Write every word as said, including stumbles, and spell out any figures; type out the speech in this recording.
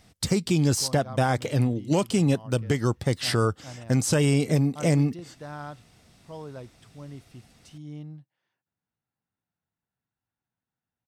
taking a step back and looking at the bigger picture and saying, and, and, did that probably like twenty fifteen.